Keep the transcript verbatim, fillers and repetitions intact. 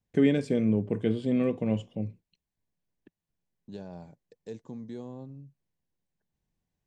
¿Qué viene siendo? Porque eso sí no lo conozco. Ya, el cumbión.